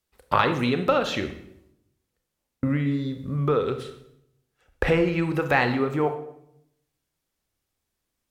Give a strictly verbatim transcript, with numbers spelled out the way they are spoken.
I reimburse you. Reimburse? Pay you the value of your